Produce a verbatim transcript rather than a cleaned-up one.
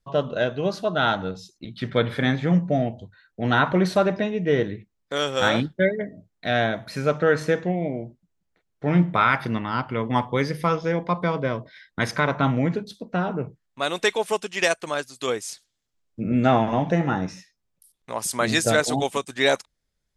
falta é, duas rodadas e tipo a diferença de um ponto. O Napoli só depende dele. A Aham. Inter é, precisa torcer por, por um empate no Napoli, alguma coisa e fazer o papel dela. Mas cara, tá muito disputado. Mas não tem confronto direto mais dos dois. Não, não tem mais. Nossa, imagina se tivesse um Então confronto direto.